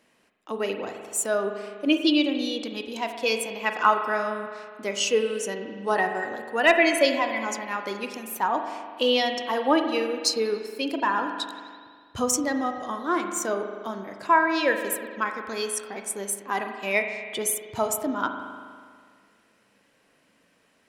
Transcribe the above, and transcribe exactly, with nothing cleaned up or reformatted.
away with. So anything you don't need, maybe you have kids and have outgrown their shoes and whatever, like whatever it is that you have in your house right now that you can sell. And I want you to think about posting them up online. So on Mercari or Facebook Marketplace, Craigslist, I don't care. Just post them up.